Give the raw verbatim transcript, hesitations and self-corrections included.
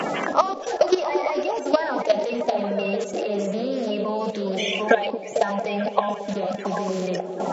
Oh, okay. I, I guess one of the things that I miss is being able to try something off your to-do list.